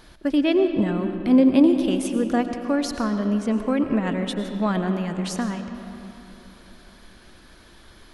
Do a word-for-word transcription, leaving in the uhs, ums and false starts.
But he didn't know, and in any case he would like to correspond on these important matters with one on the other side.